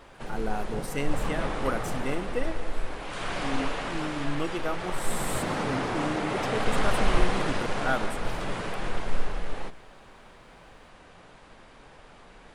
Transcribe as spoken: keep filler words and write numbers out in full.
a la docencia por accidente y, y no llegamos en muchos otros casos muy preparados.